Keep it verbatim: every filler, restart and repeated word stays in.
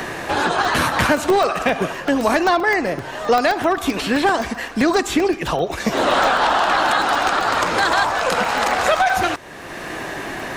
看错了，我还纳闷呢，老两口挺时尚，留个情侣头。